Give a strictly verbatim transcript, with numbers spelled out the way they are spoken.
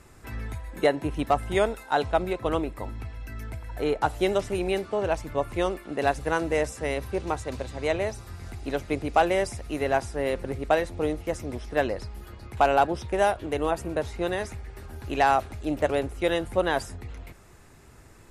de anticipación al cambio económico, eh, haciendo seguimiento de la situación de las grandes eh, firmas empresariales y los principales y de las eh, principales provincias industriales, para la búsqueda de nuevas inversiones y la intervención en zonas